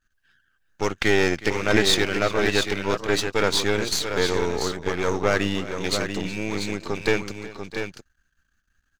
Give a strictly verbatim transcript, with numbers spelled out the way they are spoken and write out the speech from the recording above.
porque tengo una lesión en la rodilla, tengo tres operaciones, pero hoy volví a jugar y me siento muy, muy contento.